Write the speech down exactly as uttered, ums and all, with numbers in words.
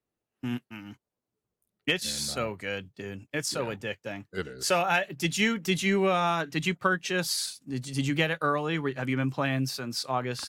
Mm-mm. It's and, uh, so good, dude. It's so yeah, addicting. It is. So, uh, did you did you uh, did you purchase? Did you, did you get it early? Have you been playing since August?